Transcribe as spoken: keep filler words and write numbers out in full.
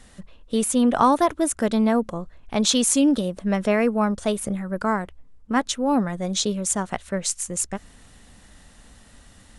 He seemed all that was good and noble, and she soon gave him a very warm place in her regard, much warmer than she herself at first suspected.